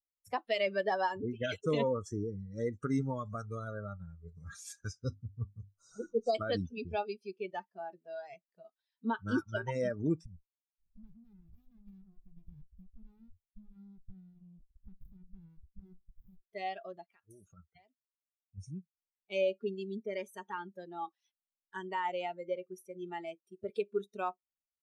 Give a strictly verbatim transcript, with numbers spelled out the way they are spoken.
scapperebbe davanti. Il gatto sì, è il primo a abbandonare la nave. Su questo mi trovi più che d'accordo, ecco. Ma, ma, ma ne hai avuti? O da cat sitter. Uh, e quindi mi interessa tanto, no, andare a vedere questi animaletti, perché purtroppo